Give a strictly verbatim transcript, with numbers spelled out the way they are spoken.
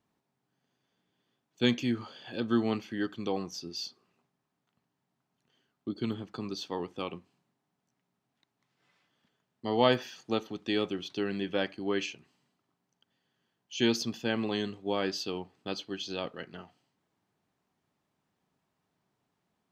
Thank you, everyone, for your condolences. We couldn't have come this far without him. My wife left with the others during the evacuation. She has some family in Hawaii, so that's where she's at right now.